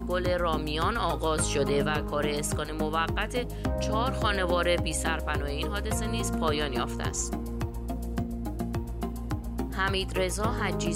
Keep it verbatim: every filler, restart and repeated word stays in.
گل رامیان آغاز شده و کار اسکان موقت چهار خانوار بی سرپناه این حادثه نیز پایان یافته است. حمید رضا حجی